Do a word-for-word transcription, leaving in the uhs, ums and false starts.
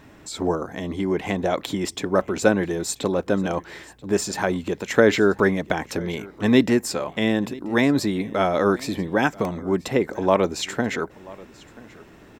were, and he would hand out keys to representatives to let them know, this is how you get the treasure, bring it back to me. And they did so. And Ramsay, uh, or excuse me, Rathbone would take a lot of this treasure.